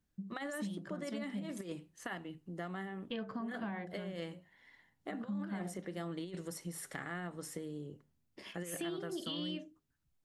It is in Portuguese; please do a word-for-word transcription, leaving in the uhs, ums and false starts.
Mas acho que Sim, com poderia certeza. rever, sabe? Dar uma. Eu Não, concordo. é, é Eu bom, né? Você concordo. pegar um livro, você riscar, você fazer Sim, anotações. e